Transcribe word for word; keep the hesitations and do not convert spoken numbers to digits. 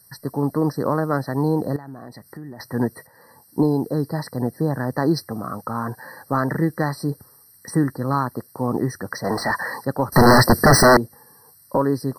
kun tunsi olevansa niin elämäänsä kyllästynyt, niin ei käskenyt vieraita istumaankaan, vaan rykäsi, sylki laatikkoon ysköksensä ja kohteliaasti kysyi, olisiko